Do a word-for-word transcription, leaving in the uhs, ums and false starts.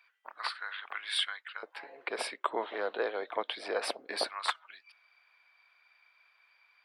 Lorsque la révolution éclate, Gasseko réadhère avec enthousiasme et se lance en politique.